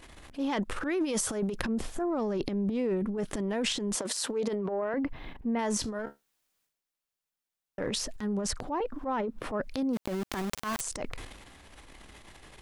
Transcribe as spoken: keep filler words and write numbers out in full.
He had previously become thoroughly imbued with the notions of Swedenborg, Mesmer, and was quite ripe for anything fantastic.